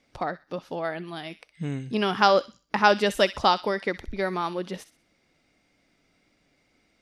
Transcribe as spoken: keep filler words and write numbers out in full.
park before, and like hmm. you know how how just like clockwork your your mom would just